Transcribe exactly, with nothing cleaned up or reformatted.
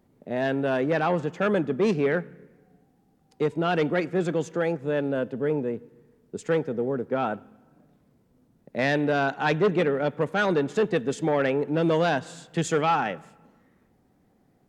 And uh, yet I was determined to be here, if not in great physical strength, then uh, to bring the, the strength of the Word of God. And uh, I did get a, a profound incentive this morning, nonetheless, to survive.